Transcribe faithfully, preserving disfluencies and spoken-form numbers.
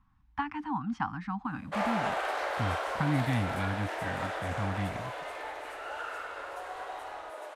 大概在我们小的时候会有一部电影。对，看那个电影呢，就是演唱过电影。